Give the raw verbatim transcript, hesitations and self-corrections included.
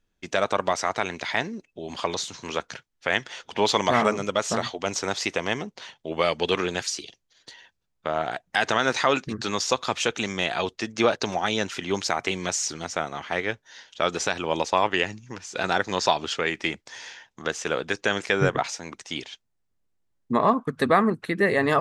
في ثلاث اربع ساعات على الامتحان وما خلصتش مذاكره، فاهم؟ كنت بوصل لمرحله ان فاهمك انا فاهم. بسرح وبنسى نفسي تماما وبضر نفسي يعني. فاتمنى تحاول مم. تنسقها بشكل ما، او تدي وقت معين في اليوم، ساعتين بس مثلا او حاجه. مش عارف ده سهل ولا صعب يعني بس انا عارف انه صعب شويتين. بس لو قدرت تعمل كده ده يبقى احسن بكتير. ما اه كنت بعمل كده يعني.